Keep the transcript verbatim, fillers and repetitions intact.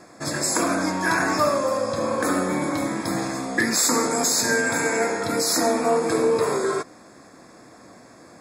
Solitario, y solo siempre solo yo.